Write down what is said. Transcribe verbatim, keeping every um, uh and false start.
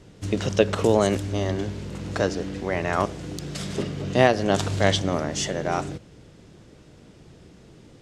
We put the coolant in because it ran out. It has enough compression though, and I shut it off.